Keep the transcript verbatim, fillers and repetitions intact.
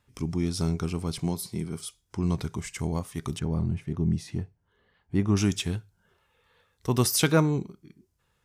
próbuje zaangażować mocniej we wspólnotę Kościoła, w jego działalność, w jego misję, w jego życie, to dostrzegam